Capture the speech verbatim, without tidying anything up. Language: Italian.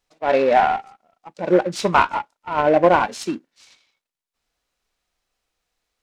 a fare a, a parla- insomma, a, a lavorare, sì.